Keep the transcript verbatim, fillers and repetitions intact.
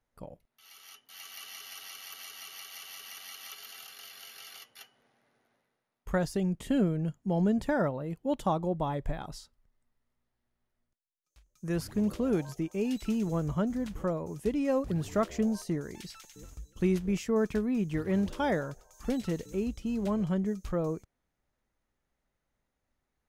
Cool. Pressing Tune momentarily will toggle bypass. This concludes the A T one hundred Pro Video Instructions series. Please be sure to read your entire printed A T one hundred Pro